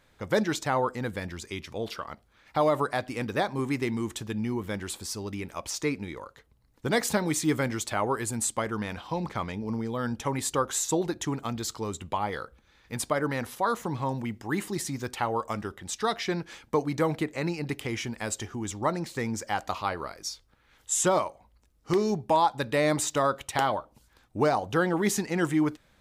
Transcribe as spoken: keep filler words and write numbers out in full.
Avengers Tower in Avengers Age of Ultron. However, at the end of that movie, they moved to the new Avengers facility in upstate New York. The next time we see Avengers Tower is in Spider-Man Homecoming, when we learn Tony Stark sold it to an undisclosed buyer. In Spider-Man Far From Home, we briefly see the tower under construction, but we don't get any indication as to who is running things at the high-rise. So, who bought the damn Stark Tower? Well, during a recent interview with